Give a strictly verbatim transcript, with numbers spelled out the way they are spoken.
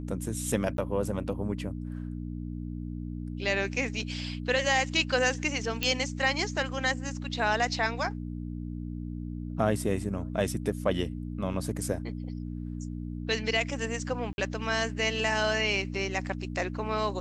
Entonces se me antojó, se me antojó mucho. Claro que sí. Pero sabes que hay cosas que sí son bien extrañas. ¿Tú alguna vez has escuchado la changua? Ay, sí, ahí sí no, ahí sí te fallé. No, no sé qué sea. Pues mira que ese sí es como un plato más del lado de, de la capital como de Bogotá.